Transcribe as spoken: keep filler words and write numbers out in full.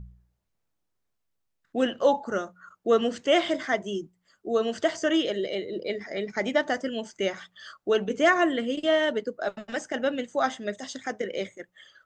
والأكرة ومفتاح الحديد ومفتاح سوري الحديدة بتاعت المفتاح، والبتاعة اللي هي بتبقى ماسكة الباب من فوق عشان ما يفتحش لحد الآخر،